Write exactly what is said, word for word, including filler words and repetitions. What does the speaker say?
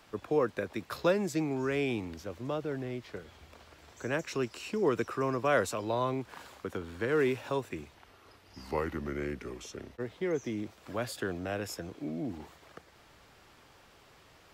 report that the cleansing rains of Mother Nature can actually cure the coronavirus, along with a very healthy vitamin A dosing. We're here at the Western Medicine. Ooh.